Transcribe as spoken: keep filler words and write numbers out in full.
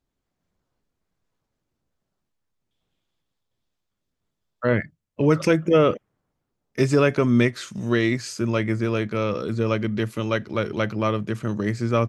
Right. What's like the is it like a mixed race and like is it like a is there like a different like like like a lot of different races out